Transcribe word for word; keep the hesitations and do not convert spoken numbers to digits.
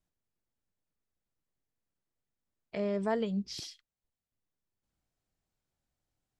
É Valente.